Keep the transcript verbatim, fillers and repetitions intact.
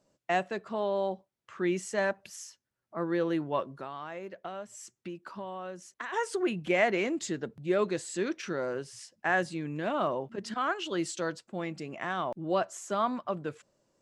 ethical precepts are really what guide us, because as we get into the Yoga Sutras, as you know, Patanjali starts pointing out what some of the